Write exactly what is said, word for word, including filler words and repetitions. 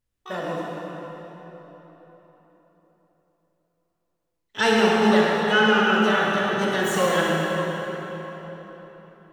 Claro. Ay, no, mira, no, no, no, ya, ya me cansé, Dani.